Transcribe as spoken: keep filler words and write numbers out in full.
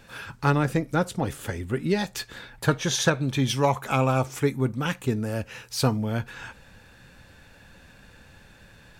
And I think that's my favourite yet. Touch of seventies rock a la Fleetwood Mac in there somewhere.